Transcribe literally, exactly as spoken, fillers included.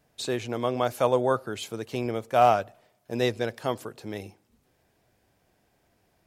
decision among my fellow workers for the kingdom of God, and they have been a comfort to me.